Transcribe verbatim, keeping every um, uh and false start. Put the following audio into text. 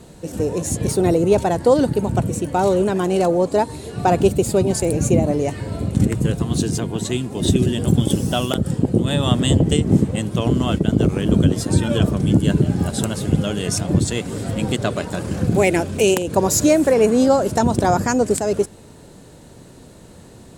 Este, es, es una alegría para todos los que hemos participado de una manera u otra para que este sueño se hiciera realidad. Ministra, estamos en San José, imposible no consultarla nuevamente en torno al plan de relocalización de las familias en las zonas inundables de San José. ¿En qué etapa está el plan? Bueno, eh, como siempre les digo, estamos trabajando, tú sabes que